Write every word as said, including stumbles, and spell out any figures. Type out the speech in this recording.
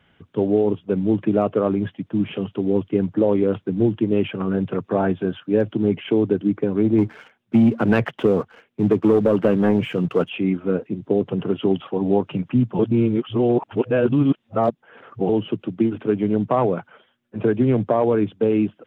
towards the multilateral institutions, towards the employers, the multinational enterprises. We have to make sure that we can really be an actor in the global dimension to achieve uh, important results for working people. So for that, also to build trade union power. And trade union power is based